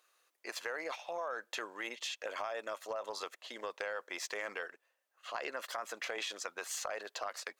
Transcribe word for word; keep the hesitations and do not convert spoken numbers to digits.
it's very hard to reach at high enough levels of chemotherapy standard, high enough concentrations of this cytotoxic